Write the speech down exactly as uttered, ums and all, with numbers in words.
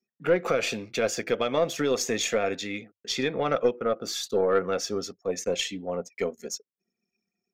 Great question, Jessica. My mom's real estate strategy, she didn't want to open up a store unless it was a place that she wanted to go visit.